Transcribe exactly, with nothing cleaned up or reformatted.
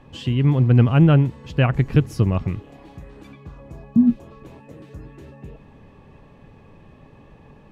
schieben und mit einem anderen Stärke Crits zu machen.